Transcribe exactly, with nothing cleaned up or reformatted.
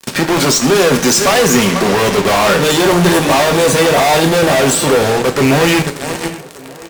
People just live despising the world of art. 여러분들의 마음의 세계를 알면 알수록 But the more you